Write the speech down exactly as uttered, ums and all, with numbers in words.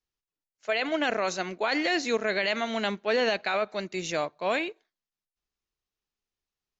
Farem un arròs amb guatlles i ho regarem amb una ampolla de cava contijoch, oi?